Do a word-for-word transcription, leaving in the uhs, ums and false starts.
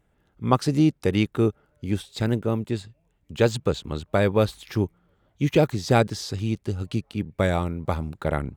مقصدی طریقہٕ یُس ژھٮ۪نہٕ گٲمتِس جذبس منٛز پیوست چھُ، یہِ چھُ اکھ زِیٛادٕ صحیح تہٕ حقیقی بیان بہم کران۔